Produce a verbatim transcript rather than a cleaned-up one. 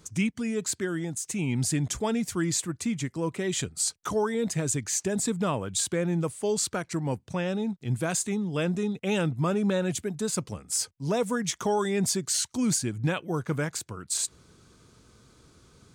Deeply experienced teams in twenty-three strategic locations. Corient has extensive knowledge spanning the full spectrum of planning, investing, lending, and money management disciplines. Leverage Corient's exclusive network of experts